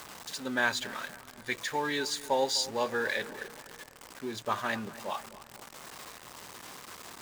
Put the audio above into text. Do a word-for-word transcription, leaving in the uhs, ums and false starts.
to the mastermind, Victoria's false lover Edward, who is behind the plot.